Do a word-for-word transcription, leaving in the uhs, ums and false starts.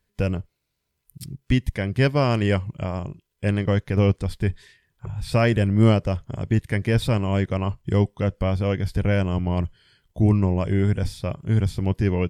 tämän pitkän kevään ja ää, ennen kaikkea toivottavasti säiden myötä ää, pitkän kesän aikana joukkueet pääsee oikeasti reenaamaan kunnolla yhdessä, yhdessä